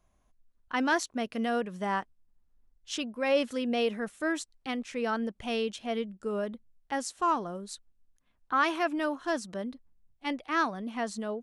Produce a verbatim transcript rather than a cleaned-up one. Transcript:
I must make a note of that. She gravely made her first entry on the page headed Good as follows: I have no husband, and Alan has no